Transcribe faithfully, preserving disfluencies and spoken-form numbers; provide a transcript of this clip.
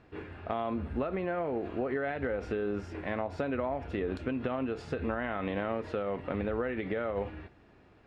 um, let me know what your address is, and I'll send it off to you. It's been done just sitting around, you know, so, I mean, they're ready to go.